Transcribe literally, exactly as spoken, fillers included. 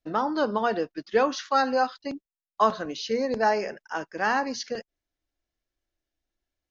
Mande mei de bedriuwsfoarljochting organisearje wy in agraryske ynstâld.